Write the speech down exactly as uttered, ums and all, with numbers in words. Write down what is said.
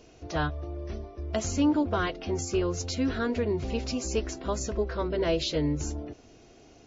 A single byte conceals two hundred fifty-six possible combinations.